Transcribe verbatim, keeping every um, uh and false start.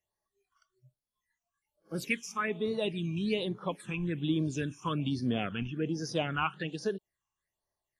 Und es gibt zwei Bilder, die mir im Kopf hängen geblieben sind von diesem Jahr. Wenn ich über dieses Jahr nachdenke, es sind